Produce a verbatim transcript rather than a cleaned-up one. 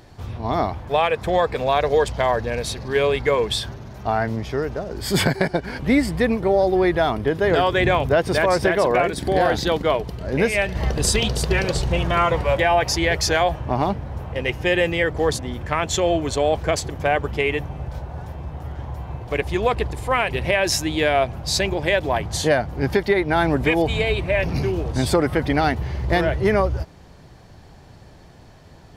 Wow. A lot of torque and a lot of horsepower, Dennis. It really goes. I'm sure it does. These didn't go all the way down, did they? No, they don't. That's as that's, far as they go, right? That's about as far yeah. as they'll go. And, this... and the seats, Dennis, came out of a Galaxie X L. Uh-huh. And they fit in there. Of course, the console was all custom fabricated. But if you look at the front, it has the uh, single headlights. Yeah, the fifty-eight and nine were dual. fifty-eight had duals. And so did fifty-nine. And, Correct. you know,